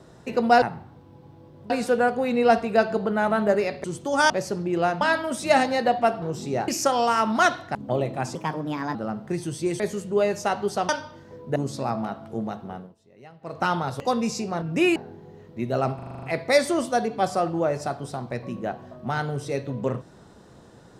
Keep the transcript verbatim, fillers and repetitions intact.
Kembali saudaraku, inilah tiga kebenaran dari Efesus. Tuhan sembilan, manusia hanya dapat manusia diselamatkan oleh kasih karunia Allah dalam Kristus Yesus. Efesus dua ayat satu sampai dan selamat umat manusia. Yang pertama, kondisi mandi di dalam Efesus tadi pasal dua ayat satu sampai tiga, manusia itu ber